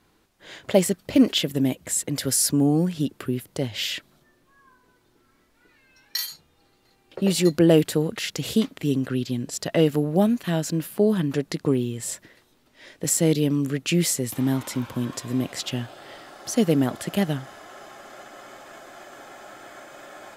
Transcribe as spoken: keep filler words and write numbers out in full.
Place a pinch of the mix into a small heat-proof dish. Use your blowtorch to heat the ingredients to over one thousand four hundred degrees. The sodium reduces the melting point of the mixture, so they melt together.